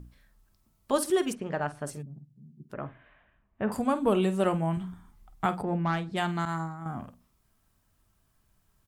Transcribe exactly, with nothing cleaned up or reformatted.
Πώς βλέπεις την κατάσταση στην Κύπρο? Έχουμε πολύ δρόμο ακόμα για να